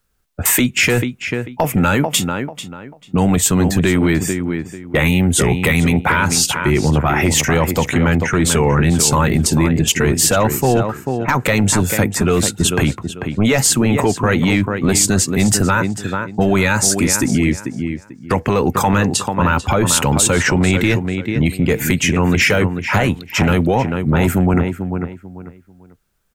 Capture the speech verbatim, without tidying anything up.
a feature, feature of note, of note, normally something normally to do with, to do with games or games gaming or past, gaming be it one of our history of documentaries or an insight into the industry itself, or how games have affected us as people. Well, yes, we incorporate you, listeners, into that. All we ask is that you drop a little comment on our post on social media, and you can get featured on the show. Hey, do you know what? You may even win a